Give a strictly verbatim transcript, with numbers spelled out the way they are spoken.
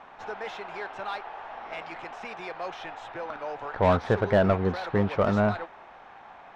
The mission here tonight, and you can see the emotion spilling over. Come on, see if I get another good screenshot in there.